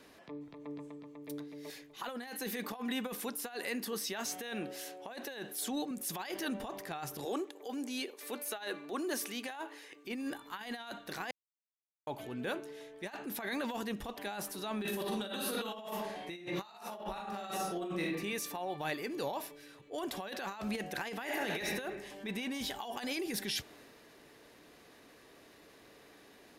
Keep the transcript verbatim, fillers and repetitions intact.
Hallo und herzlich willkommen, liebe Futsal-Enthusiasten. Heute zum zweiten Podcast rund um die Futsal-Bundesliga in einer drei Runde. Wir hatten vergangene Woche den Podcast zusammen mit Fortuna Düsseldorf, den H S V Panthers und den T S V Weil-Imdorf. Und heute haben wir drei weitere Gäste, mit denen ich auch ein ähnliches Gespräch